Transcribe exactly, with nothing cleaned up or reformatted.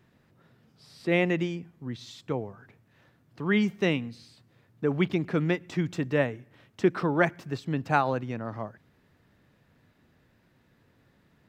Sanity restored. Three things that we can commit to today to correct this mentality in our heart.